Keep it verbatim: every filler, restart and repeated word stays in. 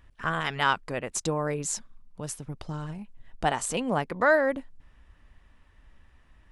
"I'm not good at stories," was the reply, "but I sing like a bird."